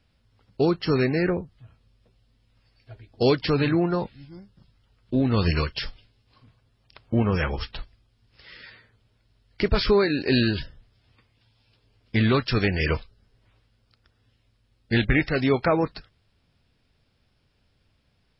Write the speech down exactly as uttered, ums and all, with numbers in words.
ocho de enero, ocho del uno, uno del ocho, uno de agosto. ¿Qué pasó el, el, el ocho de enero? El periodista Dio Cabot